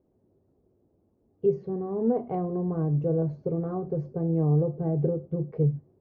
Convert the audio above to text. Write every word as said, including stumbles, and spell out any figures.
Il suo nome è un omaggio all'astronauta spagnolo Pedro Duque.